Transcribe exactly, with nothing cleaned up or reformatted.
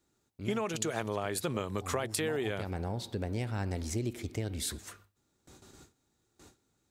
in order to analyze the murmur criteria. En permanence de manière à analyser les critères du souffle.